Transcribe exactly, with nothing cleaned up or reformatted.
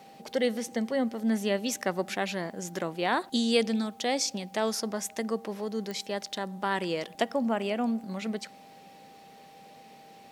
w której występują pewne zjawiska w obszarze zdrowia i jednocześnie ta osoba z tego powodu doświadcza barier. Taką barierą może być